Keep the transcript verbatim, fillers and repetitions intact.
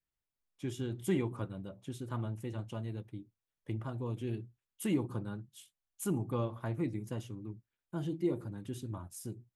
就是最有可能的，就是他们非常专业的评评判过，就是最有可能字母哥还会留在雄鹿。但是第二可能就是马刺，